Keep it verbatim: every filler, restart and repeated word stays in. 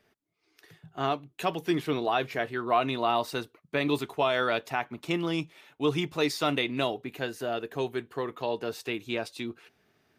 A uh, couple things from the live chat here. Rodney Lyle says Bengals acquire uh, Takk McKinley. Will he play Sunday? No, because uh, the COVID protocol does state he has to